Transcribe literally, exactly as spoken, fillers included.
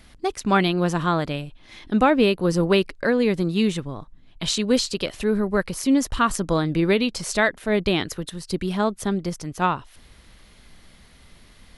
Next morning was a holiday, and Barbie was awake earlier than usual, as she wished to get through her work as soon as possible and be ready to start for a dance which was to be held some distance off.